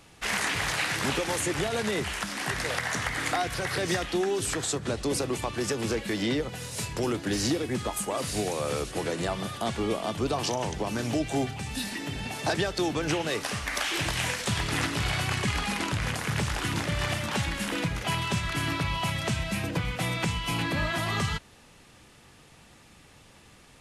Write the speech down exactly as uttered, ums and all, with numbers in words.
Vous commencez bien l'année. À très très bientôt sur ce plateau, ça nous fera plaisir de vous accueillir pour le plaisir et puis parfois pour, euh, pour gagner un, un peu, un peu d'argent, voire même beaucoup. À bientôt, bonne journée.